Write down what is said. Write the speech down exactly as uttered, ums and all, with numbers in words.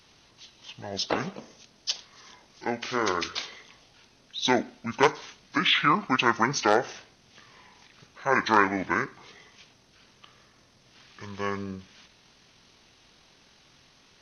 Smells good. Okay. So, we've got fish here, which I've rinsed off. Had it dry a little bit. And then